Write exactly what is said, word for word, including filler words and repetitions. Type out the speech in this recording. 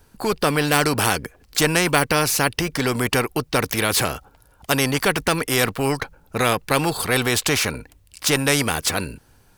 को तमिलनाडु भाग चेन्नईबाट साठी किलोमिटर उत्तरतिर छ अनि निकटतम एयरपोर्ट र प्रमुख रेलवे स्टेसन चेन्नईमा छन्।